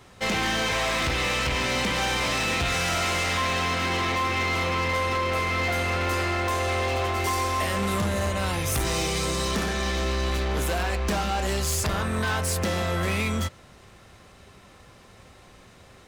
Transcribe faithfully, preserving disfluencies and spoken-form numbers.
Not sparing